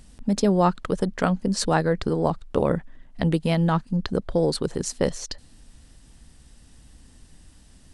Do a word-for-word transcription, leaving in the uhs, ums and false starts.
Mitya walked with a drunken swagger to the locked door and began knocking to the poles with his fist.